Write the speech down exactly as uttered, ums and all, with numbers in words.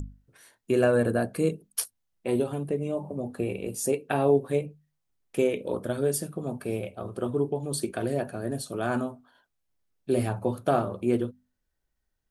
Y la verdad que ellos han tenido como que ese auge que otras veces como que a otros grupos musicales de acá venezolanos les ha costado. Y ellos